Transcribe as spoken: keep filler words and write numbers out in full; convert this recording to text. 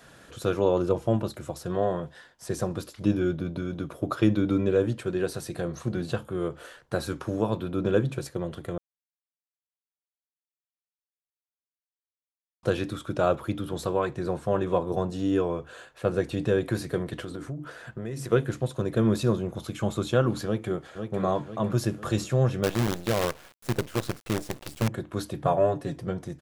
Tout ça, jour d'avoir des enfants parce que forcément, euh, c'est c'est un peu cette idée de, de, de, de procréer, de donner la vie, tu vois. Déjà, ça, c'est quand même fou de se dire que t'as ce pouvoir de donner la vie, tu vois. C'est comme un truc à partager tout ce que tu as appris, tout ton savoir avec tes enfants, les voir grandir, euh, faire des activités avec eux, c'est quand même quelque chose de fou. Mais c'est vrai que je pense qu'on est quand même aussi dans une construction sociale où c'est vrai que on a un, un peu cette pression, j'imagine, de se dire, euh, tu sais, t'as toujours cette, cette question que te posent tes parents, tes, tes- même tes,